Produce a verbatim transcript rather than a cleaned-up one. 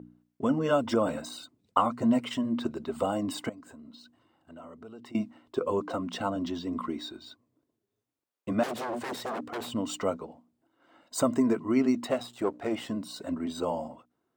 When we are joyous, our connection to the divine strengthens, and our ability to overcome challenges increases. Imagine facing a personal struggle, something that really tests your patience and resolve.